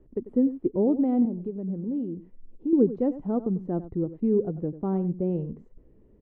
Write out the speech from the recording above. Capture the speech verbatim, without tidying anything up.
but since the old man had given him leave, he would just help himself to a few of the fine things.